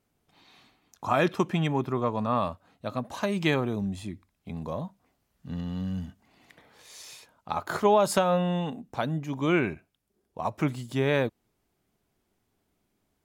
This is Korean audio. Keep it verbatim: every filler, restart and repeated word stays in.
과일 토핑이 뭐 들어가거나 약간 파이 계열의 음식인가? 음. 아, 크로와상 반죽을 와플 기계에